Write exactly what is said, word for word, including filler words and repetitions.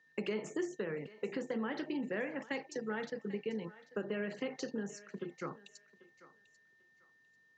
against this variant, because they might have been very effective right at the beginning, but their effectiveness could have dropped.